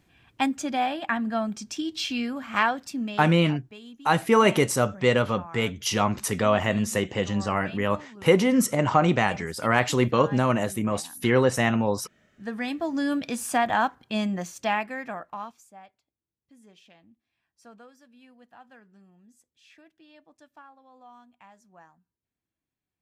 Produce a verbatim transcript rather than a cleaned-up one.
And today I'm going to teach you how to make I mean, a baby I feel like it's a bit of a big jump to go ahead and say pigeons aren't real. Pigeons and honey badgers are actually both known as the most fearless animals. The rainbow loom is set up in the staggered or offset position, so those of you with other looms should be able to follow along as well.